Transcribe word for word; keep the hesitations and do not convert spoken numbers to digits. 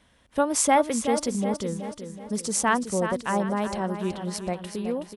From a self-interested motive, Mister Sanford, that I might have a greater respect for you,